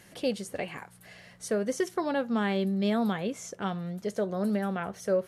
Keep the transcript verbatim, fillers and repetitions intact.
cages that I have. So this is for one of my male mice, um, just a lone male mouse. So